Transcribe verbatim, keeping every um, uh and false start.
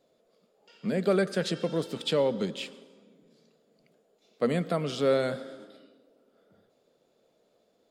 Na jego lekcjach się po prostu chciało być. Pamiętam, że